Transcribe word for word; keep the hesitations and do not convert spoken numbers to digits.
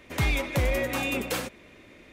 तेरी